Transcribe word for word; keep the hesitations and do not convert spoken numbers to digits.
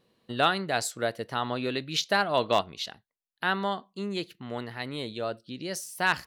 آنلاین در صورت تمایل بیشتر آگاه میشن. اما این یک منحنی یادگیری سخت